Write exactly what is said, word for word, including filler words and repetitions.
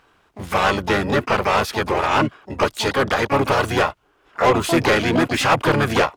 والدین نے پرواز کے دوران بچے کا ڈائپر اتار دیا اور اسے گیلی میں پیشاب کرنے دیا۔